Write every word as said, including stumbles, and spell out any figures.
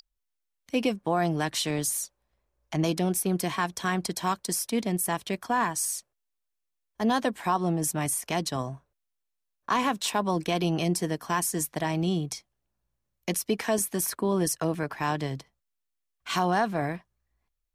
They give boring lectures, and they don't seem to have time to talk to students after class. Another problem is my schedule. I have trouble getting into the classes that I need. It's because the school is overcrowded. However,